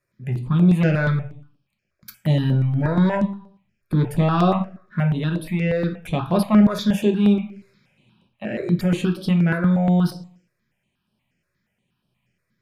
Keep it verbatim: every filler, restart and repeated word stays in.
بیت کوین میذارم. ما دوتا همدیگه رو توی کلاب هاوس با هم آشنا شدیم. اینطور شد که من و